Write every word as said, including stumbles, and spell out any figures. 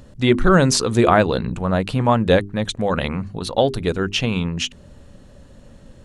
The appearance of the island when I came on deck next morning was altogether changed.